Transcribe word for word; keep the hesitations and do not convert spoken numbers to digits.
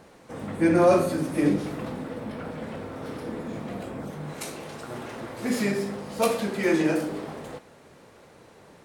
in our system. This is subcutaneous